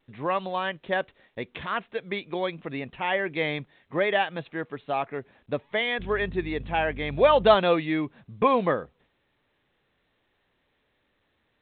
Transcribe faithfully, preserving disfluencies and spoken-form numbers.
drum line kept a constant beat going for the entire game. Great atmosphere for soccer. The fans were into the entire game. Well done, O U. Boomer.